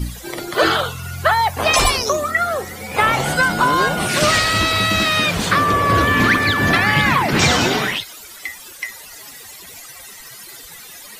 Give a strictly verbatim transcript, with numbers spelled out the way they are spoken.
Birthday! Oh no! That's the on switch! Ah!